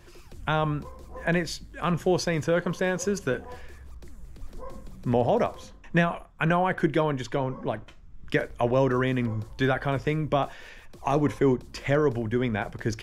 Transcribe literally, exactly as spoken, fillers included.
Um, and it's unforeseen circumstances that more holdups. Now, I know I could go and just go and like get a welder in and do that kind of thing, but I would feel terrible doing that because